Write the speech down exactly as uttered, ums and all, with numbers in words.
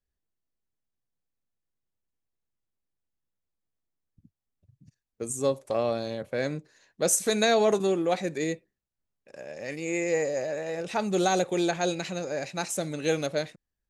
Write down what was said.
بالظبط اه يعني فاهم. بس في النهايه برضه الواحد ايه، آه، يعني آه، الحمد لله على كل حال ان احنا احنا احسن من غيرنا فاهم.